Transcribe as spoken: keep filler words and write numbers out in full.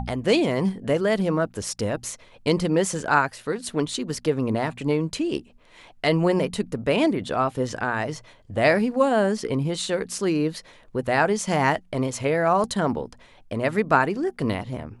And then they led him up the steps into Missus Oxford's when she was giving an afternoon tea. And when they took the bandage off his eyes, there he was in his shirt sleeves, without his hat and his hair all tumbled, and everybody looking at him.